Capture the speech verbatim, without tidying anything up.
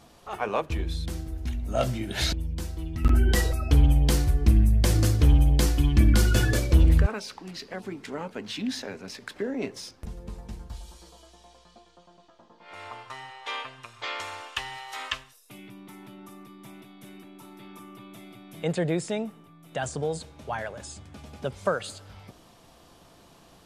I love juice. Love juice. You gotta squeeze every drop of juice out of this experience. Introducing Decibels Wireless, the first